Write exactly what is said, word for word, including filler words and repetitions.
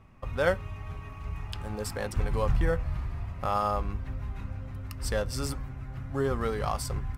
up there, and this fan's gonna go up here. Um, so yeah, this is really really awesome.